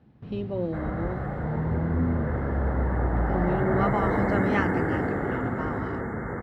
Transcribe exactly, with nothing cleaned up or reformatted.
พี่โบหนูไม่รู้ว่าบอสเขาจะไม่อยากแต่งงานกับหนูแล้วหรือเปล่าอะ